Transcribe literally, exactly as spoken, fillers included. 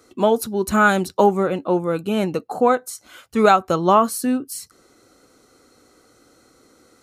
multiple times over and over again. The courts throughout the lawsuits